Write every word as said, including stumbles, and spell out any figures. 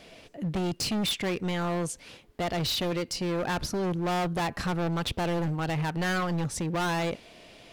the two straight males that I showed it to absolutely love that cover much better than what I have now, and you'll see why.